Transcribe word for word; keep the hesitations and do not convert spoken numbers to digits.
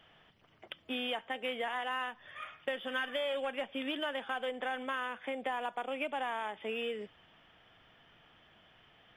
y hasta que ya la personal de Guardia Civil no ha dejado entrar más gente a la parroquia para seguir